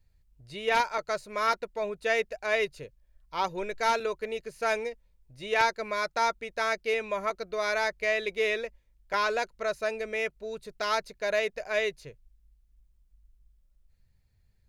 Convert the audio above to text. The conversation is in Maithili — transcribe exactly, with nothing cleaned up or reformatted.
जिया अकस्मात पहुँचैत अछि आ हुनका लोकनिक सङ्ग जियाक माता पिताकेँ महक द्वारा कयल गेल कालक प्रसङ्गमे पूछताछ करैत अछि।